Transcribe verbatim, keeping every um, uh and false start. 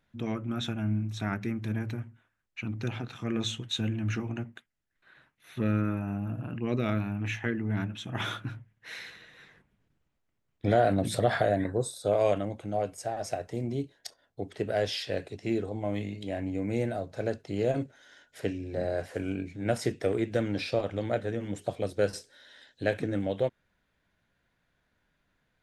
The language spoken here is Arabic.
تقعد مثلا ساعتين تلاتة عشان تلحق تخلص وتسلم شغلك. فالوضع مش حلو يعني بصراحة. لا انا بصراحة يعني بص اه انا ممكن نقعد ساعة ساعتين دي وبتبقاش كتير، هما يعني يومين او ثلاث ايام في ال في ال نفس التوقيت ده من الشهر اللي هم قبل دي المستخلص بس. لكن الموضوع